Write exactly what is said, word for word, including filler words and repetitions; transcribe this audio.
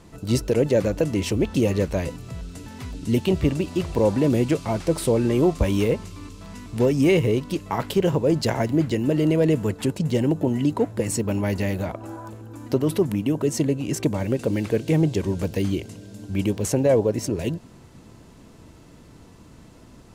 जिस तरह ज़्यादातर देशों में किया जाता है। लेकिन फिर भी एक प्रॉब्लम है जो आज तक सॉल्व नहीं हो पाई है, वह यह है कि आखिर हवाई जहाज़ में जन्म लेने वाले बच्चों की जन्म कुंडली को कैसे बनवाया जाएगा। तो दोस्तों वीडियो कैसी लगी इसके बारे में कमेंट करके हमें ज़रूर बताइए। वीडियो पसंद आया होगा तो इसे लाइक